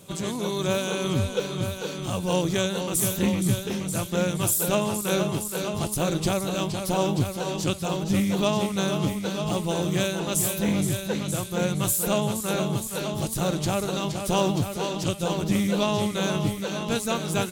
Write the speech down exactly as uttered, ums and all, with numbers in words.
هوای مستی دم مستانه خطر کردم تا شدم دیوانه هوای مستی دم مستانه خطر کردم تا شدم دیوانه بزن زن